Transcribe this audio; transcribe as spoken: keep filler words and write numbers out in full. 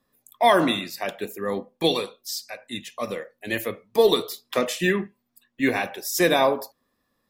Armies had to throw bullets at each other, and if a bullet touched you, you had to sit out